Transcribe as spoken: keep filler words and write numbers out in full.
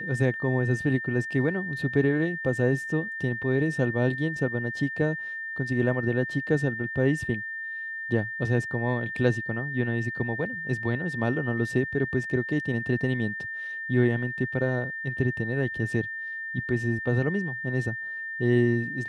O sea, como esas películas que, bueno, un superhéroe pasa esto, tiene poderes, salva a alguien, salva a una chica, consigue el amor de la chica, salva el país, fin. Ya, o sea, es como el clásico, ¿no? Y uno dice como, bueno, es bueno, es malo, no lo sé, pero pues creo que tiene entretenimiento. Y obviamente para entretener hay que hacer. Y pues es- pasa lo mismo en esa. Eh,